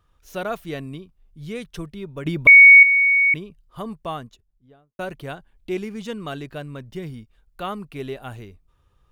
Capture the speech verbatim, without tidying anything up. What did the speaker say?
सराफ यांनी ये छोटी बडी बात आणि हम पांच यांसारख्या टेलिव्हिजन मालिकांमध्येही काम केले आहे.